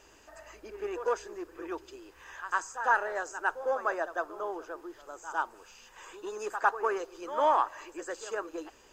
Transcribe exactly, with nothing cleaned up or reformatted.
и перекошенные брюки, а старая знакомая давно уже вышла замуж. И ни в какое кино, и зачем ей